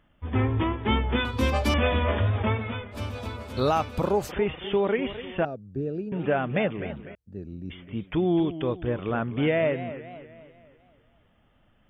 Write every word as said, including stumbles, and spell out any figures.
La professoressa Belinda Medlin dell'Istituto per l'Ambiente